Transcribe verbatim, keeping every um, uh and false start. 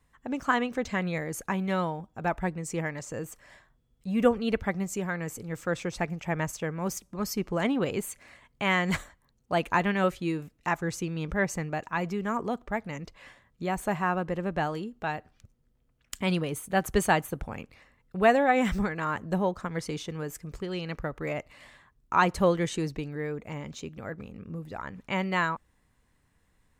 I've been climbing for ten years. I know about pregnancy harnesses. You don't need a pregnancy harness in your first or second trimester, most most people anyways. And like, I don't know if you've ever seen me in person, but I do not look pregnant. Yes, I have a bit of a belly, but anyways, that's besides the point. Whether I am or not, the whole conversation was completely inappropriate. I told her she was being rude and she ignored me and moved on. And now